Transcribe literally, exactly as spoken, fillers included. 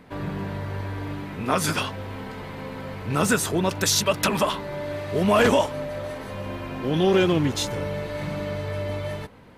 なぜだ、なぜそうなってしまったのだ。お前は己の道だ。